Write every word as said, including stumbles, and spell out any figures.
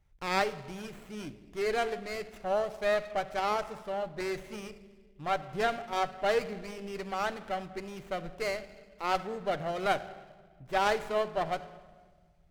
I D C Kerala में छह सौ पचास सँ बेसी मध्यम आ पैघ विनिर्माण कंपनी सभकेँ आगू बढ़ौलक, जाहि सँ बहत्तर